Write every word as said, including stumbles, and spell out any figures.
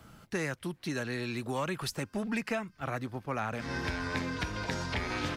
A tutti dalle Liguori, questa è Pubblica Radio Popolare.